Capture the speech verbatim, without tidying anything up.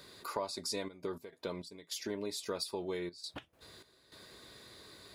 cross-examined their victims in extremely stressful ways.